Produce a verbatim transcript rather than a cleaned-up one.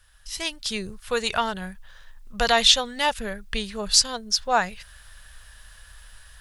Thank you for the honor, but I shall never be your son's wife."